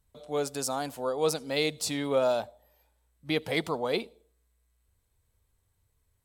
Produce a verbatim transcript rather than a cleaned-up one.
was designed for. It wasn't made to uh, be a paperweight.